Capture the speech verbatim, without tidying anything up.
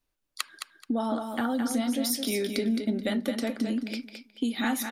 While Alexander Skew didn't invent the technique, he has